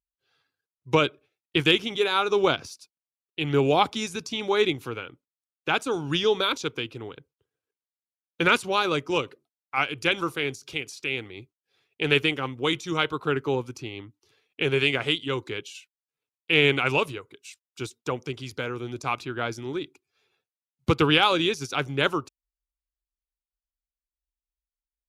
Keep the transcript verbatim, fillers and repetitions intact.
But if they can get out of the West, and Milwaukee is the team waiting for them, that's a real matchup they can win. And that's why, like, look, I, Denver fans can't stand me, and they think I'm way too hypercritical of the team, and they think I hate Jokic, and I love Jokic. Just don't think he's better than the top-tier guys in the league. But the reality is, is I've never